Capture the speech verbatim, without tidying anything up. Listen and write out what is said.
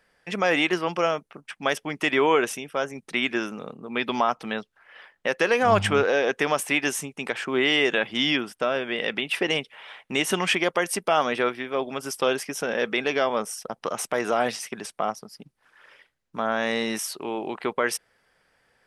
grande maioria eles vão para tipo, mais pro interior, assim, fazem trilhas no, no meio do mato mesmo. É até legal, tipo, Aham. é, tem umas trilhas assim, que tem cachoeira, rios e tal, é bem, é bem diferente. Nesse eu não cheguei a participar, mas já ouvi algumas histórias que são- é bem legal as, a- as paisagens que eles passam, assim. Mas o, o que eu participei